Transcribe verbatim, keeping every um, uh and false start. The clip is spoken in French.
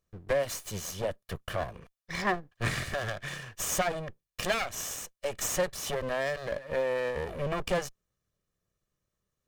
The best is yet to come. Ça a une classe exceptionnelle, euh, une occasion